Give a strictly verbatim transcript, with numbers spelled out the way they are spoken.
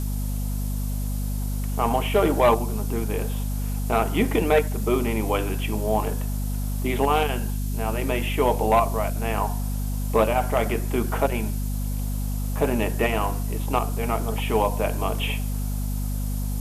I'm going to show you why we're going to do this. Now, you can make the boot any way that you want it. These lines, now they may show up a lot right now, but after I get through cutting cutting it down, it's not they're not going to show up that much.